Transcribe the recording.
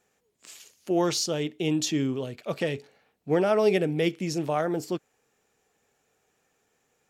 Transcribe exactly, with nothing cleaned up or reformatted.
foresight into like, okay, we're not only going to make these environments look